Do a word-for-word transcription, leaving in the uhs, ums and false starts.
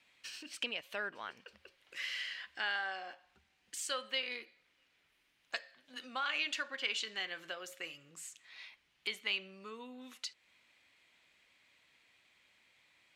Just give me a third one. uh, so they, uh, my interpretation then of those things is they moved